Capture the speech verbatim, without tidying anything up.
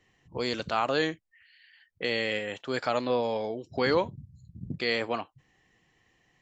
Hoy en la tarde eh, estuve descargando un juego que es, bueno,